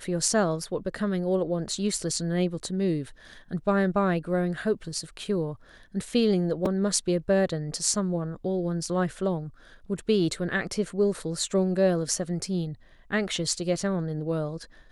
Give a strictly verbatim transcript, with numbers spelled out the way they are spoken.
for yourselves what becoming all at once useless and unable to move, and by and by growing hopeless of cure, and feeling that one must be a burden to someone all one's life long, would be to an active, wilful, strong girl of seventeen, anxious to get on in the world,